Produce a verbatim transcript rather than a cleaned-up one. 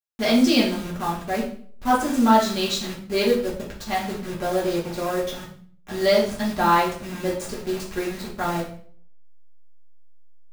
The Indian, on the contrary, has his imagination inflated with the pretended nobility of his origin, and lives and dies in the midst of these dreams of pride.